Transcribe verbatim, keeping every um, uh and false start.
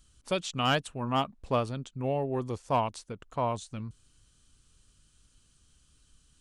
Such nights were not pleasant, nor were the thoughts that caused them.